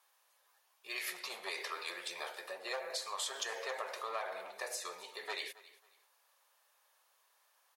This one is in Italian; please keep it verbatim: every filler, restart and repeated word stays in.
I rifiuti in vetro di origine ospedaliera sono soggetti a particolari limitazioni e verifiche.